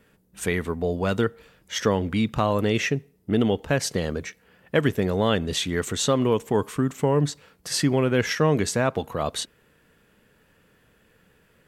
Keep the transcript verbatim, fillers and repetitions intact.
Favorable weather, strong bee pollination, minimal pest damage, everything aligned this year for some North Fork fruit farms to see one of their strongest apple crops.